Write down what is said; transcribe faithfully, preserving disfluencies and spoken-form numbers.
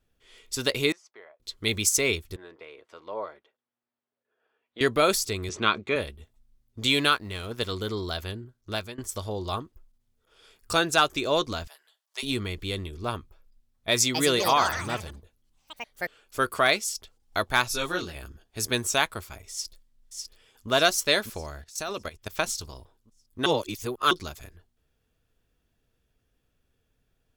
so that his spirit may be saved in the day of the Lord. Your boasting is not good. Do you not know that a little leaven leavens the whole lump? Cleanse out the old leaven, that you may be a new lump, as you as really you are unleavened. For Christ, our Passover lamb, has been sacrificed. Let us therefore celebrate the festival, not eat the old leaven.